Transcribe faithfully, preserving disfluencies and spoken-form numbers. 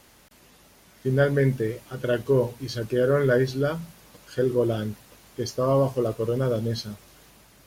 Finalmente atracó y saquearon la isla Helgoland, que estaba bajo la corona danesa.